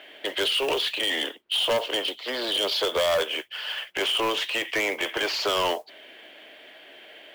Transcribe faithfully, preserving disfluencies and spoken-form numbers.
Em pessoas que sofrem de crise de ansiedade, pessoas que têm depressão,